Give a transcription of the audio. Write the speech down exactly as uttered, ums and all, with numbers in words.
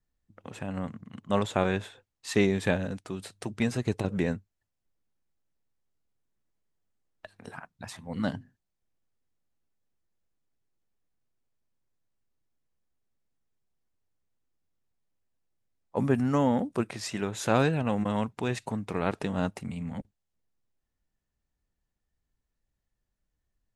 O sea, no, no lo sabes. Sí, o sea, tú, tú piensas que estás bien. La, la segunda. Hombre, no, porque si lo sabes, a lo mejor puedes controlarte más a ti mismo.